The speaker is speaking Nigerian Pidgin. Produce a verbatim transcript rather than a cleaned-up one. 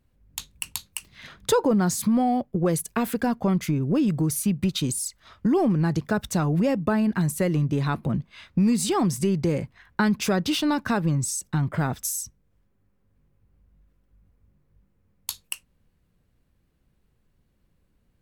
Togo na small West Africa country where you go see beaches. Lome na the capital where buying and selling dey happen. Museums dey there and traditional carvings and crafts.